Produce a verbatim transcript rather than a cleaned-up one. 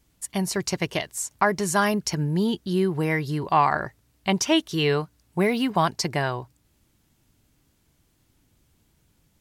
and certificates are designed to meet you where you are and take you where you want to go.